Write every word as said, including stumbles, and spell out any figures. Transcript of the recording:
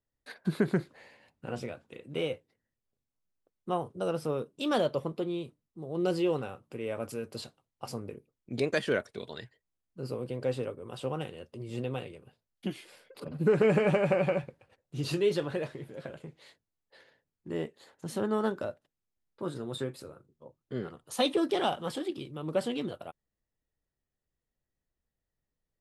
話があって。で、まあ、だからそう、今だと本当にもう同じようなプレイヤーがずっとしゃ遊んでる。限界集落ってことね。そう、限界集落。まあ、しょうがないよね。だってにじゅうねんまえのゲーム。にじゅうねん以上前のゲームだからね。で、それのなんか、当時の面白いエピソードなんだけど、うん、あの最強キャラ、まあ正直、まあ昔のゲームだから、